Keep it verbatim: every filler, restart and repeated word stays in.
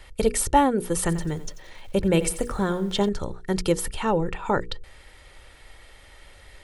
It expands the sentiment. It makes the clown gentle and gives the coward heart.